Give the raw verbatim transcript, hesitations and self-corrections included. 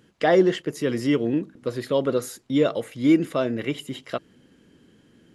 geile Spezialisierung, dass ich glaube, dass ihr auf jeden Fall ein richtig krass